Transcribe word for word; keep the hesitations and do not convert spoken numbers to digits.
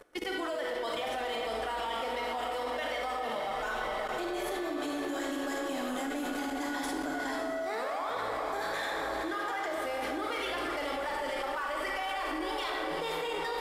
Estoy seguro de que podrías haber encontrado a alguien mejor que un perdedor como papá. En ese momento, al igual que ahora, me encantaba su papá. No puede ser. No me digas que te enamoraste de papá desde que eras niña. Desde entonces